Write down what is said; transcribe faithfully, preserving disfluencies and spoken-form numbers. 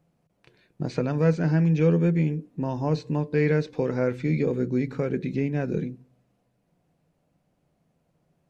مثلا وضع همین جا رو ببین، ماهاست ما غیر از پرحرفی و یاوه‌گویی کار دیگه‌ای نداریم.